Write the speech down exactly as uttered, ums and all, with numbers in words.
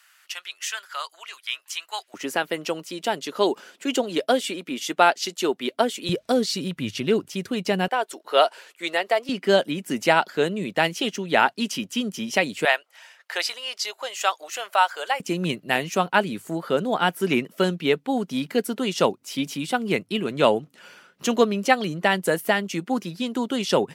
陈炳顺和吴柳莹经过五十三分钟激战之后，最终以二十一比十八、十九比二十一、二十一比十六击退加拿大组合，与男单一哥李子嘉和女单谢淑雅一起晋级下一圈。可惜另一支混双吴顺发和赖洁敏、男双阿里夫和诺阿兹林分别不敌各自对手，齐齐上演一轮游。中国名将林丹则三局不敌印度对手，